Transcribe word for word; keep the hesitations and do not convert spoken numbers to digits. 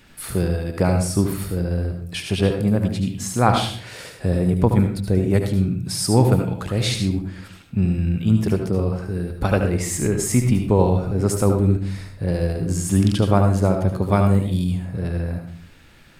Gunsów szczerze nienawidzi Slash. Nie powiem tutaj, jakim słowem określił intro do Paradise City, bo zostałbym zlinczowany, zaatakowany i